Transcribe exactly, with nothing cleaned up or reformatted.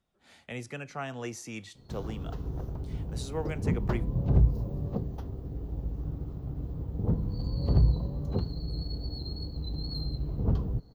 And he's going to try and lay siege to Lima. This is where we're going to take a brief...